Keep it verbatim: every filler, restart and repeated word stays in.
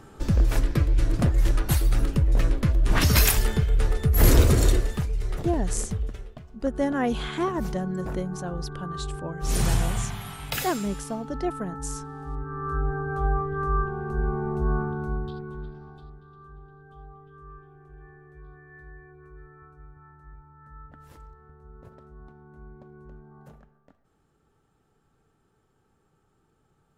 Yes, but then I had done the things I was punished for, Silas. That makes all the difference.